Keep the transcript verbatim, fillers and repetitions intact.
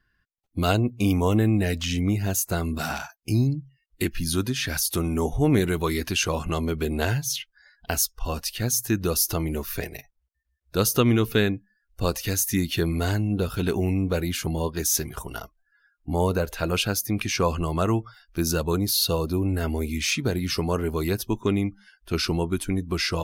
من ایمان نجیمی هستم و این اپیزود شصت و نهم روایت شاهنامه به نثر از پادکست داستامینوفنه. داستامینوفن پادکستیه که من داخل اون برای شما قصه میخونم. ما در تلاش هستیم که شاهنامه رو به زبانی ساده و نمایشی برای شما روایت بکنیم تا شما بتونید با شا...